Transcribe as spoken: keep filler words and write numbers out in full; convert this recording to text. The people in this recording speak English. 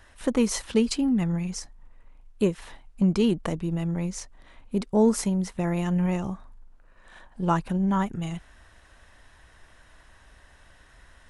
For these fleeting memories, if indeed they be memories, it all seems very unreal, like a nightmare.